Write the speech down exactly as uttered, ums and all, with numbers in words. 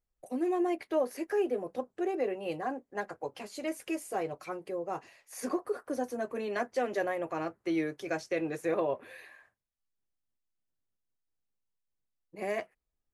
このままいくと、世界でもトップレベルに、なんなんかこうキャッシュレス決済の環境がすごく複雑な国になっちゃうんじゃないのかなっていう気がしてるんですよ。ね。